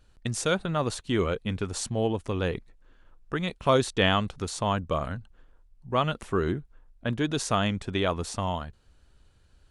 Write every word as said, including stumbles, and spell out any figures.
Insert another skewer into the small of the leg. Bring it close down to the side bone, run it through, and do the same to the other side.